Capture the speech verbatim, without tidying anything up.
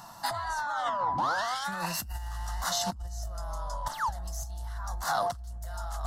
Slow. Let me see how low it can go.